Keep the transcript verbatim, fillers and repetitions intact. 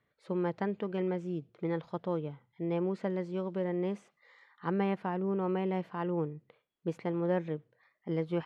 ثم تنتج المزيد من الخطايا، الناموس الذي يخبر الناس عما يفعلون وما لا يفعلون، مثل المدرب الذي